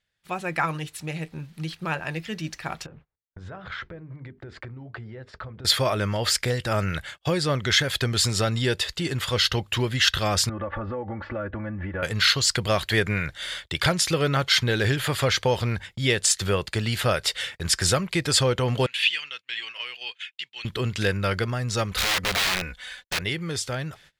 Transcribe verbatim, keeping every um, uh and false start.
Wasser gar nichts mehr hätten, nicht mal eine Kreditkarte. Sachspenden gibt es genug, jetzt kommt es vor allem aufs Geld an. Häuser und Geschäfte müssen saniert, die Infrastruktur wie Straßen oder Versorgungsleitungen wieder in Schuss gebracht werden. Die Kanzlerin hat schnelle Hilfe versprochen, jetzt wird geliefert. Insgesamt geht es heute um rund vierhundert Millionen Euro, die Bund und Länder gemeinsam tragen werden. Daneben ist ein